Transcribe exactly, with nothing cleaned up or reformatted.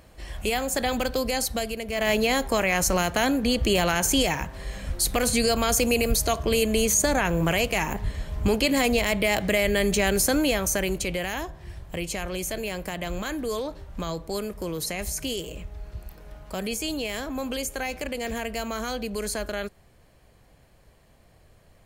yang sedang bertugas bagi negaranya Korea Selatan di Piala Asia. Spurs juga masih minim stok lini serang mereka. Mungkin hanya ada Brennan Johnson yang sering cedera, Richarlison yang kadang mandul, maupun Kulusevski. Kondisinya, membeli striker dengan harga mahal di bursa transfer